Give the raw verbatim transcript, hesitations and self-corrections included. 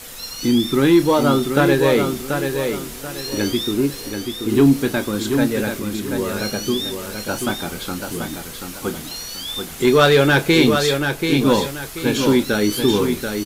Introi boa daltare dei, gelditu dit, ilunpetako eskailerako eskua harakatu, eta zakar esan zuen, Igo adionakin, Igo, jesuita izu hori.